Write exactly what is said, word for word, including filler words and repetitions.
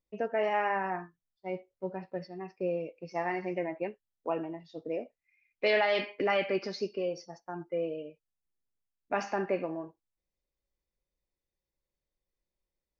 Siento que haya, hay pocas personas que, que se hagan esa intervención, o al menos eso creo. Pero la de, la de pecho sí que es bastante, bastante común.